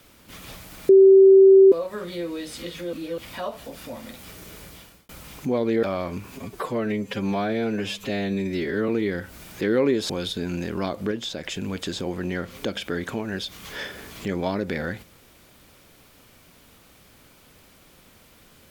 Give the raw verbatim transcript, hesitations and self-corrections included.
Overview is, is really helpful for me. Well, the, um, according to my understanding, the earlier, the earliest was in the Rock Bridge section, which is over near Duxbury Corners, near Waterbury.